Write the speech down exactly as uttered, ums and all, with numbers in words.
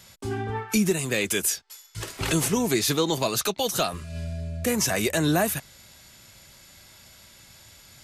Iedereen weet het. Een vloerwisser wil nog wel eens kapot gaan. Tenzij je een lijf...